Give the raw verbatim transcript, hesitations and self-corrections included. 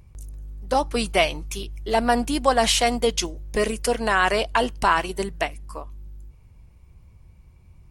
Dopo i denti, la mandibola scende giù per ritornare al pari del becco.